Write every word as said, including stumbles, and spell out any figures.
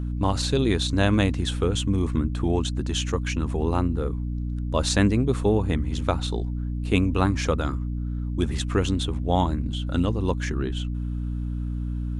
Marsilius now made his first movement towards the destruction of Orlando by sending before him his vassal, King Blanchardin, with his presents of wines and other luxuries.